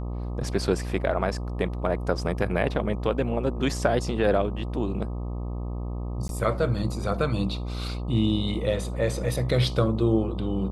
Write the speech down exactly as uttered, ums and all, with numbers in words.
das pessoas que ficaram mais tempo conectadas na internet, aumentou a demanda dos sites em geral, de tudo, né? Exatamente, exatamente. E essa, essa, essa questão do, do,